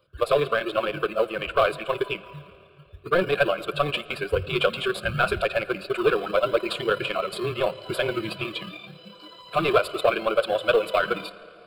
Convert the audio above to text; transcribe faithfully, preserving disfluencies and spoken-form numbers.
Vessalia's brand was nominated for the L V M H Prize in twenty fifteen. The brand made headlines with tongue-in-cheek pieces like D H L t-shirts and massive Titanic hoodies, which were later worn by unlikely streetwear aficionado Celine Dion, who sang the movie's theme tune. Kanye West was spotted in one of Vetements metal-inspired hoodies.